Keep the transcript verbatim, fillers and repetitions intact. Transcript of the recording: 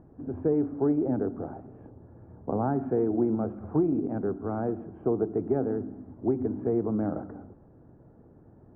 to say free enterprise. Well, I say we must free enterprise so that together we can save America.